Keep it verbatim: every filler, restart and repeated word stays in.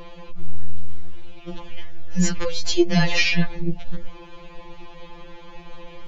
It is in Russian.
Запусти дальше.